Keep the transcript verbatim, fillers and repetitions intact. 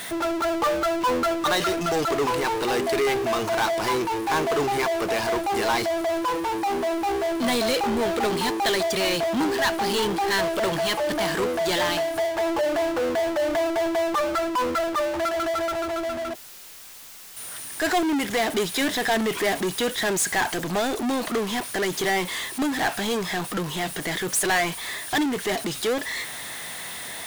ในเรื่องมงประดุงเหียบตะเลยเรียงมังระไปอ้างประดุงเหียบประเดี๋ยวรุกอย่าไล่ในเรื่องมงประดุงเหียบตะเลยเรียงมังระไปอ้างประดุงเหียบประเดี๋ยวรุกอย่าไล่ก็คงมีมิตรแบบดีจุดและการมิตรแบบดีจุดทำสกัดแต่บ่มมงประดุงเหียบตะเลยเรียงมังระไปอ้างประดุงเหียบประเดี๋ยวรุกสลายอันนี้มิตรแบบดีจุด